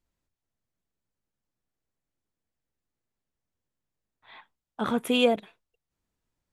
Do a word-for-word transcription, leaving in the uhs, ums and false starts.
خطير.